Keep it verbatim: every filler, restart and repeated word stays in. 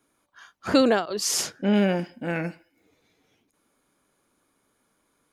Who knows? Mm, mm.